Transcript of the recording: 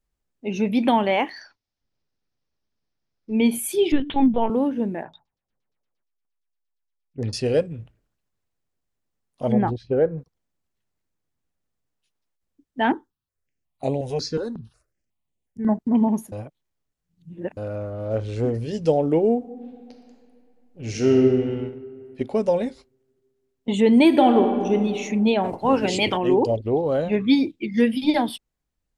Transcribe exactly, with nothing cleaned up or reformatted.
Je vis dans l'air, mais si je tombe dans l'eau, je meurs. Une sirène? Non. Allons-y, sirène? Hein? Allons-y, sirène? Non, non, non, c'est Euh, bizarre. euh, je vis dans l'eau. Je fais quoi dans l'air? Je nais dans l'eau. Je nais, je suis née en gros, je nais dans Je vis l'eau. dans l'eau, ouais. Je vis, je vis ensuite.